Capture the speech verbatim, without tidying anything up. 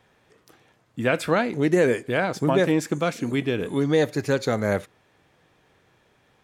That's right. We did it. Yeah, spontaneous combustion. We did it. We may have to touch on that.